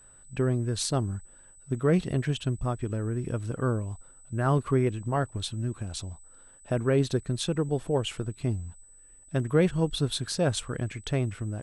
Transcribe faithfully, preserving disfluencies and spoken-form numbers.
During this summer, the great interest and popularity of the Earl, now created Marquis of Newcastle, had raised a considerable force for the king, and great hopes of success were entertained from that